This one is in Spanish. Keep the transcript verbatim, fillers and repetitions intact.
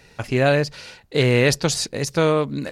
capacidades. Eh, estos, esto,